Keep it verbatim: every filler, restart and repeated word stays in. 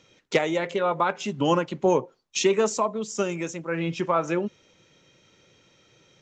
Que aí é aquela batidona que, pô, chega, sobe o sangue, assim, pra gente fazer um